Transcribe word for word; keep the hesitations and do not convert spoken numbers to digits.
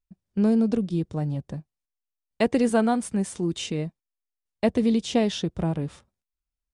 но и на другие планеты. Это резонансные случаи. Это величайший прорыв.